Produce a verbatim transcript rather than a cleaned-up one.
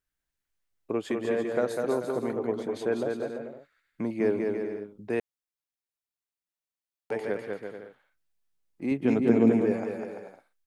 Procida de Castro, Camilo José Cela, Miguel de Pejer. Y yo no tengo ni idea.